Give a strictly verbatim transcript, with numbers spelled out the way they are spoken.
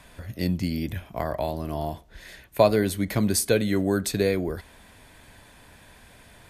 indeed our all in all. Father, as we come to study your word today, we're